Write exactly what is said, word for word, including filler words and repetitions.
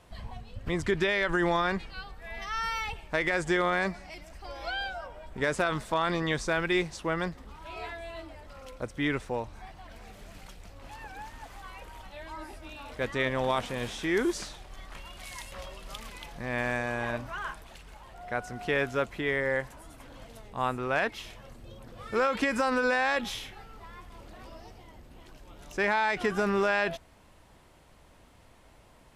Means good day, everyone. Hi. How you guys doing? It's cold. You guys having fun in Yosemite swimming? That's beautiful. Got Daniel washing his shoes. And got some kids up here on the ledge. Hello, kids on the ledge. Say hi, kids on the ledge.